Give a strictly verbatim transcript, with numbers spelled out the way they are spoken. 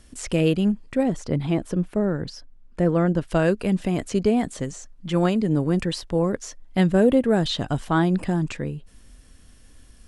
Skating, dressed in handsome furs. They learned the folk and fancy dances, joined in the winter sports, and voted Russia a fine country.